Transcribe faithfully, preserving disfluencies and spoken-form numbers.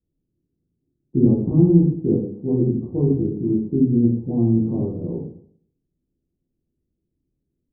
The autonomous ship floated closer to receiving its flying cargo.